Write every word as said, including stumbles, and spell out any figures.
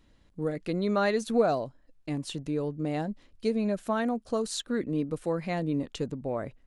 "Reckon you might as well," answered the old man, giving a final close scrutiny before handing it to the boy.